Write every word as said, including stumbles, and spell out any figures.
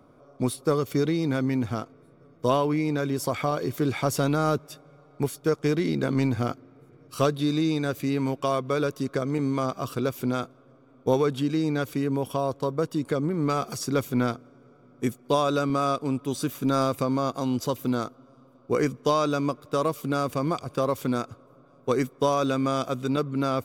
مستغفرين منها، طاوين لصحائف الحسنات مفتقرين منها، خجلين في مقابلتك مما أخلفنا، ووجلين في مخاطبتك مما أسلفنا، إذ طالما انتصفنا فما أنصفنا، وإذ طالما اقترفنا فما اعترفنا، وإذ طالما أذنبنا